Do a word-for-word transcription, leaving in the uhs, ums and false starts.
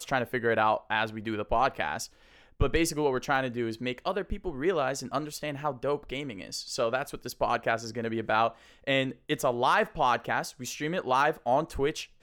trying to figure it out as we do the podcast. But basically what we're trying to do is make other people realize and understand how dope gaming is. So that's what this podcast is going to be about. And it's a live podcast. We stream it live on Twitch